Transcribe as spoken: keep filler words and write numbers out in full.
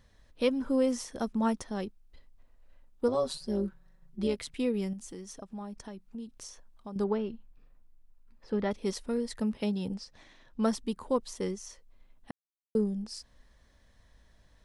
Him who is of my type will also the experiences of my type meets on the way, so that his first companions must be corpses and wounds.